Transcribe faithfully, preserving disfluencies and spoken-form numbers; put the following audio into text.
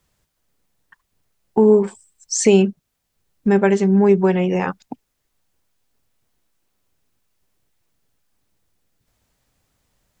Uf, sí, me parece muy buena idea.